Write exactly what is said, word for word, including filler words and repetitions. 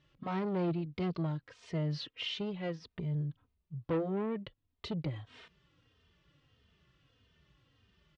My Lady Dedlock says she has been bored to death.